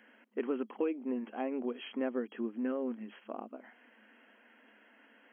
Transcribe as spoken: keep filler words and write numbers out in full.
It was a poignant anguish never to have known his father.